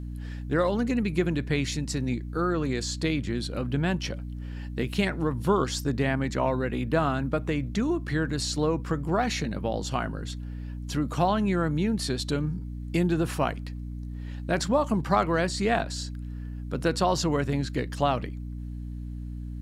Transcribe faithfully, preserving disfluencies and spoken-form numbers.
They're only going to be given to patients in the earliest stages of dementia. They can't reverse the damage already done, but they do appear to slow progression of Alzheimer's through calling your immune system into the fight. That's welcome progress, yes, but that's also where things get cloudy.